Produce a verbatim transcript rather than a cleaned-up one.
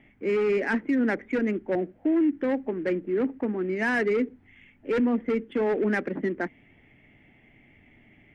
Eh, ha sido una acción en conjunto con veintidós comunidades. Hemos hecho una presentación